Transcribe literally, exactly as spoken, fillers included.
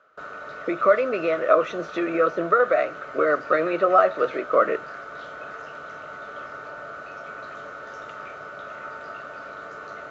Recording began at Ocean Studios in Burbank, where Bring Me to Life was recorded.